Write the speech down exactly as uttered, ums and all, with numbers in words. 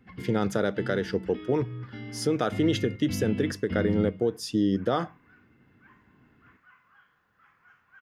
finanțarea pe care și-o propun? Sunt, ar fi niște tips and tricks pe care ni le poți da?